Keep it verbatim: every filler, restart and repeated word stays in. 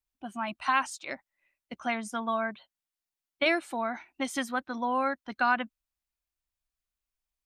of my pasture, declares the Lord. Therefore, this is what the Lord, the God of